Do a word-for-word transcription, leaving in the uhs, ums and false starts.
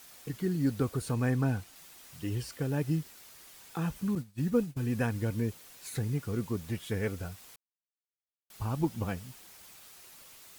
कारगिल युद्धको समयमा देशका लागि आफ्नो जीवन बलिदान गर्ने सैनिकहरूको दृश्य हेर्दा भावुक भएँ।